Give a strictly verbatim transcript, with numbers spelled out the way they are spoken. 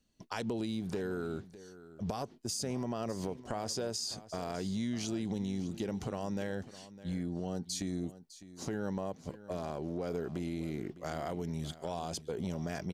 I believe they're about the same amount of a process. Uh, usually when you get them put on there, you want to clear them up, uh, whether it be, I, I wouldn't use gloss, but, you know, matte